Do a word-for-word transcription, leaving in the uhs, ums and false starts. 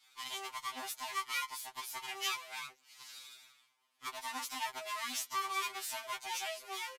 потому что я верю себе современно. Но потому что я понимаю, что время событий жизни.